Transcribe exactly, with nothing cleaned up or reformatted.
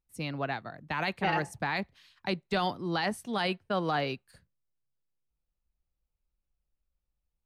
and whatever. That I can yeah. respect. I don't less like the like